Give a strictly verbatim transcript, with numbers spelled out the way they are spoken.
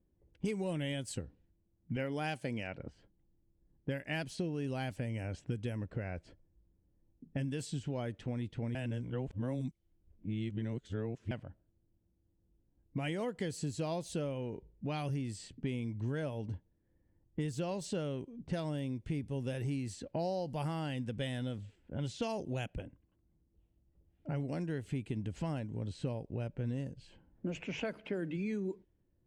He won't answer. They're laughing at us. They're absolutely laughing at us, the Democrats. And this is why twenty twenty and Rome, you know, ever. Mayorkas is also, while he's being grilled, is also telling people that he's all behind the ban of an assault weapon. I wonder if he can define what assault weapon is. Mister Secretary, do you